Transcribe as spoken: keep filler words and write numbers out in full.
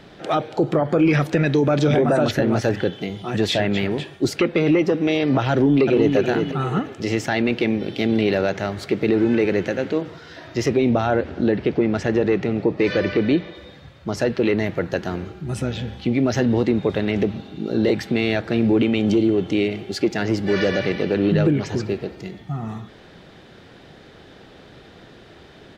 आपको प्रॉपरली हफ्ते में दो बार जो है मसाज मसाज करते हैं जो साय में वो। उसके पहले जब मैं बाहर रूम लेके रहता था, जैसे साय में कैम कैम नहीं लगा था, उसके पहले रूम लेके रहता था, तो जैसे कहीं बाहर लड़के कोई मसाजर रहते हैं उनको पे करके भी मसाज तो लेना ही पड़ता था हमें मसाज, क्योंकि मसाज बहुत इंपॉर्टेंट है। तो लेग्स में या कहीं बॉडी में इंजरी होती है उसके चांसेस बहुत ज़्यादा रहते हैं अगर विदाउट मसाज के करते हैं।